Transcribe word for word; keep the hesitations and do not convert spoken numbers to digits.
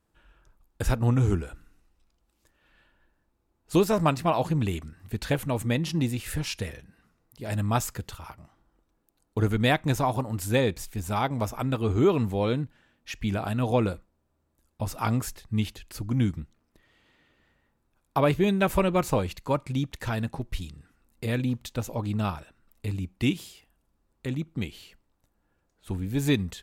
Es hat nur eine Hülle. So ist das manchmal auch im Leben. Wir treffen auf Menschen, die sich verstellen, die eine Maske tragen. Oder wir merken es auch an uns selbst. Wir sagen, was andere hören wollen, spiele eine Rolle. Aus Angst, nicht zu genügen. Aber ich bin davon überzeugt, Gott liebt keine Kopien. Er liebt das Original. Er liebt dich, er liebt mich. So wie wir sind,